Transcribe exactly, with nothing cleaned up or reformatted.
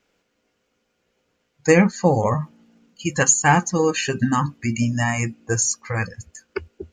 Therefore, Kitasato should not be denied this credit.